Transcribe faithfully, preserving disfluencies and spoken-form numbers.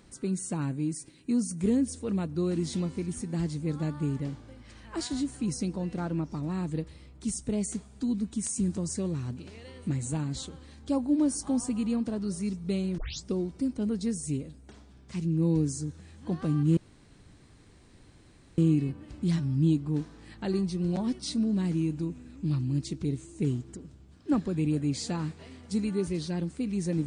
indispensáveis e os grandes formadores de uma felicidade verdadeira. Acho difícil encontrar uma palavra que expresse tudo o que sinto ao seu lado, mas acho que algumas conseguiriam traduzir bem o que estou tentando dizer. Carinhoso, companheiro e amigo, além de um ótimo marido, um amante perfeito. Não poderia deixar de lhe desejar um feliz aniversário.